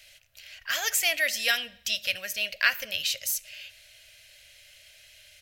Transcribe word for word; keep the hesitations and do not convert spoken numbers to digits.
Alexander's young deacon was named Athanasius.